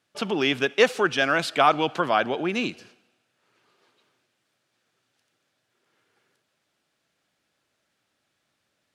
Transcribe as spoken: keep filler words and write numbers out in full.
to believe that if we're generous, God will provide what we need.